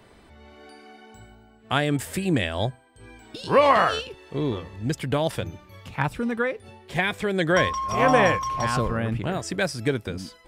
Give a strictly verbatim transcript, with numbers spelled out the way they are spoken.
I am female. Roar! Ooh, Mister Dolphin. Catherine the Great? Catherine the Great. Damn oh, it, Catherine. Well, Seabass is good at this.